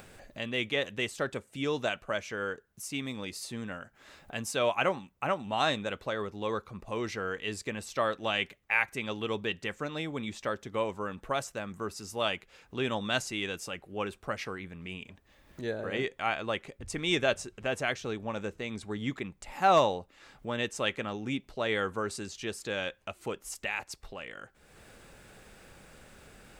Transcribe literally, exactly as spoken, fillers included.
and they get they start to feel that pressure seemingly sooner. And so I don't I don't mind that a player with lower composure is going to start like acting a little bit differently when you start to go over and press them versus like Lionel Messi. That's like, what does pressure even mean? Yeah. Right. I, like to me, that's that's actually one of the things where you can tell when it's like an elite player versus just a, a foot stats player.